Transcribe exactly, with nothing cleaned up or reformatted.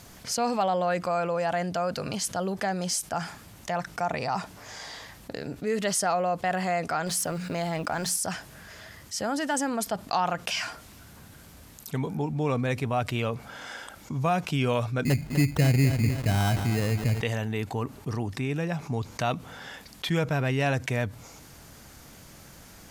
sohvalla loikoilua ja rentoutumista, lukemista, telkkaria, yhdessäoloa perheen kanssa, miehen kanssa. Se on sitä semmoista arkea. No, m- mulla on melkein vakio. Vakio. Mä tehdä niinku rutiineja, mutta työpäivän jälkeen